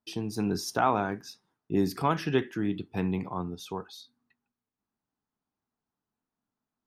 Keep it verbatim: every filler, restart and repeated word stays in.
in the stalags is contradictory depending on the source.